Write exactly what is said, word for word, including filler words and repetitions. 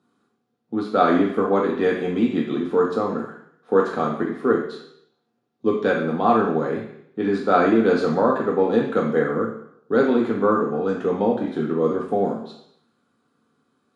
was valued for what it did immediately for its owner, for its concrete fruits. Looked at in the modern way, it is valued as a marketable income bearer, readily convertible into a multitude of other forms.